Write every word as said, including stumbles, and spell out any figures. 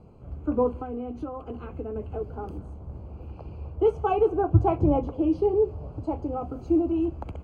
for both financial and academic outcomes. This fight is about protecting education, protecting opportunity,